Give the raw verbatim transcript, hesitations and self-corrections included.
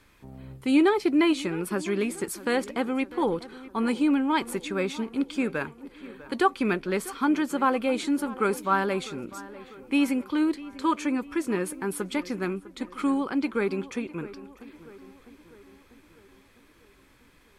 The United Nations has released its first ever report on the human rights situation in Cuba. The document lists hundreds of allegations of gross violations. These include torturing of prisoners and subjecting them to cruel and degrading treatment.